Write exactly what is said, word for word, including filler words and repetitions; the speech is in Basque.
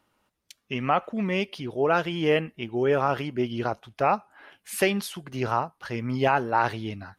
Emakume kirolarien egoerari begiratuta, zeintzuk dira premia larrienak?